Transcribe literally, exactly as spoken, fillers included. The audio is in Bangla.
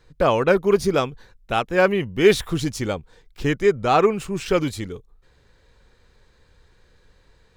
একটা অর্ডার করেছিলাম তাতে আমি বেশ খুশি ছিলাম। খেতে দারুণ সুস্বাদু ছিল।